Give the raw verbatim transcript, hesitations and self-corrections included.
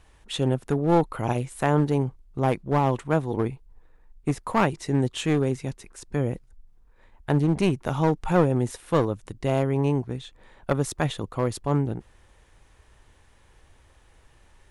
of the war cry sounding like wild revelry is quite in the true Asiatic spirit, and indeed the whole poem is full of the daring English of a special correspondent.